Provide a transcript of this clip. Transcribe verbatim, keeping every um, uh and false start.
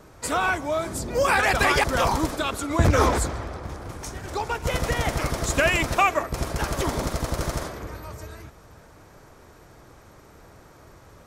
Woods! ¡Muérete ya! Rooftops and windows! ¡Combatiente! Stay in cover!